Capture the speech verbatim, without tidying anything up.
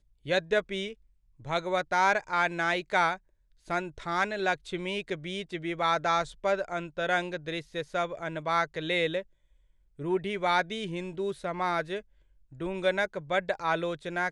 यद्यपि, भगवतार आ नायिका संथानलक्ष्मीक बीच विवादास्पद अन्तरङ्ग दृश्यसभ अनबाक लेल रूढ़िवादी हिन्दू समाज डुंगनक बड्ड आलोचना कयलक।